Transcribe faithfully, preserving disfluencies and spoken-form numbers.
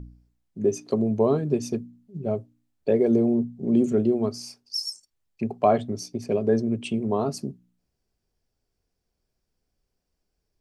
Daí você toma um banho, daí você já pega, lê um, um livro ali, umas cinco páginas, assim, sei lá, dez minutinhos no máximo.